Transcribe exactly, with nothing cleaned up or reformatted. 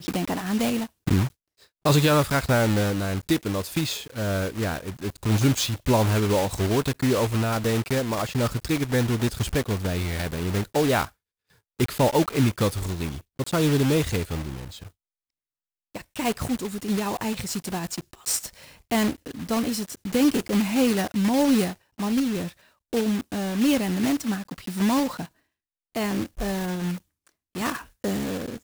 je denkt aan aandelen. Mm. Als ik jou nou vraag naar een, naar een tip, een advies. Uh, ja, het, het consumptieplan hebben we al gehoord. Daar kun je over nadenken. Maar als je nou getriggerd bent door dit gesprek wat wij hier hebben. En je denkt, oh ja, ik val ook in die categorie. Wat zou je willen meegeven aan die mensen? Ja, kijk goed of het in jouw eigen situatie past. En dan is het denk ik een hele mooie manier om uh, meer rendement te maken op je vermogen. En uh, ja, uh,